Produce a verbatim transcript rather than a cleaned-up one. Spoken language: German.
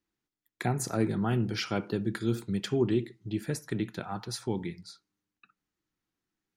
Ganz allgemein beschreibt der Begriff Methodik die festgelegte Art des Vorgehens.